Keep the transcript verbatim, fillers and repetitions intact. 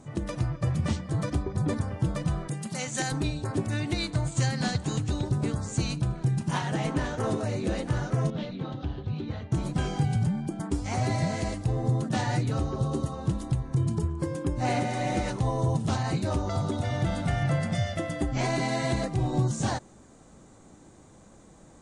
Les amis, venez danser à la Jojo Music. Arainaro, eyo, enaro, eyo, ariati. Emunayo, erofayo, emusa.